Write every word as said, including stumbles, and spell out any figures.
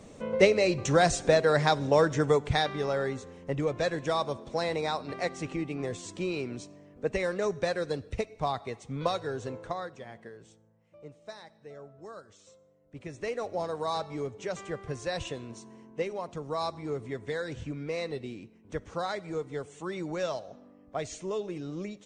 They may dress better, have larger vocabularies, and do a better job of planning out and executing their schemes, but they are no better than pickpockets, muggers, and carjackers. In fact, they are worse because they don't want to rob you of just your possessions. They want to rob you of your very humanity, deprive you of your free will by slowly leeching